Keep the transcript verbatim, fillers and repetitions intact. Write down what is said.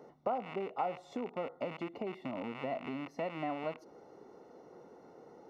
but they are super educational. With that being said, now let's